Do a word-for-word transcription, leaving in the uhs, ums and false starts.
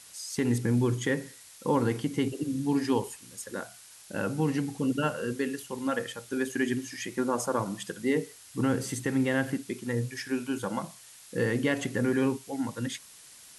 Senin ismin Burçe. Oradaki tecil Burcu olsun mesela. Eee, Burcu bu konuda, eee, belli sorunlar yaşattı ve sürecimiz şu şekilde hasar almıştır diye bunu sistemin genel feedback'ine düşürüldüğü zaman, eee, gerçekten öyle olup olmadığını ş